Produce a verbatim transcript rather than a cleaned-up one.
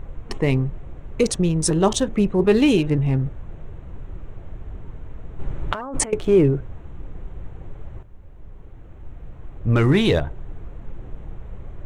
thing. It means a lot of people believe in him. I'll take you. Maria.